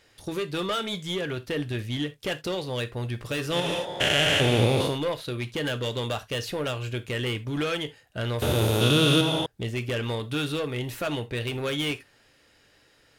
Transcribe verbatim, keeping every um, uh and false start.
Trouvé demain midi à l'hôtel de ville, quatorze ont répondu présent. Sont morts ce week-end à bord d'embarcation au large de Calais et Boulogne. Un enfant, mais également deux hommes et une femme ont péri noyés.